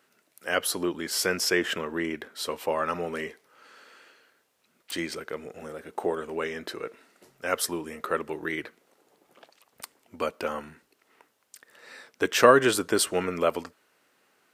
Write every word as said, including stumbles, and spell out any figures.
Absolutely sensational read so far, and I'm only, geez, like I'm only like a quarter of the way into it. Absolutely incredible read. But um, the charges that this woman leveled